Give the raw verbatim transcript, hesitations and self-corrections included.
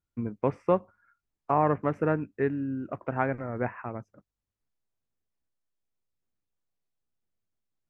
من البصة اعرف مثلا إيه ال- اكتر حاجة انا ببيعها مثلا.